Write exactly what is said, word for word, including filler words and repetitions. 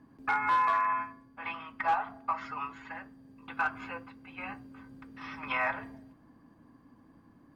Linka osm set dvacet pět, směr